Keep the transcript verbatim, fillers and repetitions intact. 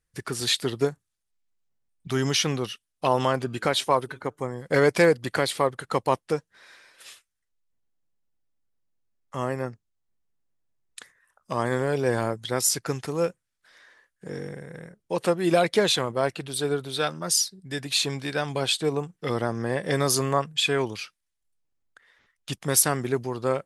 kızıştırdı. Duymuşsundur. Almanya'da birkaç fabrika kapanıyor. Evet, evet, birkaç fabrika kapattı. Aynen. Aynen öyle ya. Biraz sıkıntılı. Ee, o tabii ileriki aşama. Belki düzelir düzelmez. Dedik şimdiden başlayalım öğrenmeye. En azından şey olur. Gitmesen bile burada